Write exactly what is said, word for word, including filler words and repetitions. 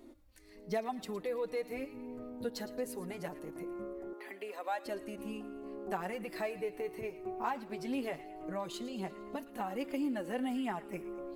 जब हम छोटे होते थे तो छत पे सोने जाते थे, ठंडी हवा चलती थी, तारे दिखाई देते थे। आज बिजली है, रोशनी है, पर तारे कहीं नजर नहीं आते।